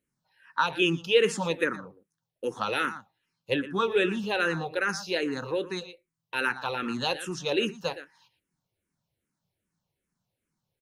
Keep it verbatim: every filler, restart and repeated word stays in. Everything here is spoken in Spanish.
a quien quiere someterlo. Ojalá el pueblo elija la democracia y derrote a la calamidad socialista